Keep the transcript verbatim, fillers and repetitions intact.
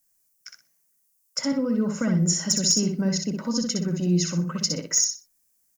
Tell All Your Friends has received mostly positive reviews from critics.